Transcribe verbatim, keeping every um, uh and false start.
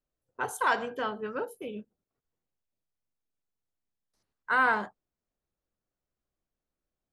Passado, então, viu, meu filho? Ah,